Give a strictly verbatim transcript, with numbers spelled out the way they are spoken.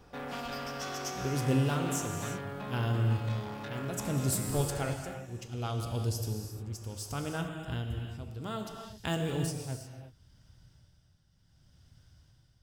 There is the Lancer one, um, and that's kind of the support character, which allows others to restore stamina and help them out. And we also have